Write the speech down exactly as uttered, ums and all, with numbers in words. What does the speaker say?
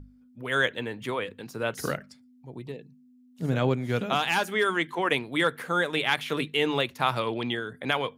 wear it and enjoy it. And so that's correct. What we did. I mean, I wouldn't go to. Uh, as we are recording, we are currently actually in Lake Tahoe when you're, and now